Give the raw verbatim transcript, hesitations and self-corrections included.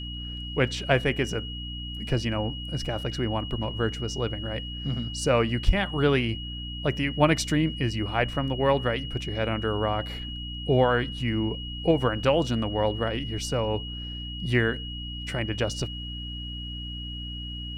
which I think is a, because, you know, as Catholics, we want to promote virtuous living, right? Mm-hmm. So you can't really, like the one extreme is you hide from the world, right? You put your head under a rock, or you overindulge in the world, right? You're so, you're trying to justify